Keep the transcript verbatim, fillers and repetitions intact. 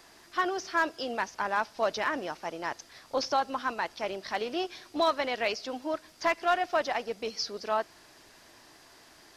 هنوز هم این مسئله فاجعه می‌آفریند. استاد محمد کریم خلیلی معاون رئیس جمهور تکرار فاجعه بهسود را